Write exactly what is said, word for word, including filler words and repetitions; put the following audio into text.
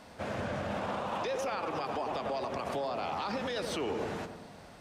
Desarma, bota a bola para fora. Arremesso.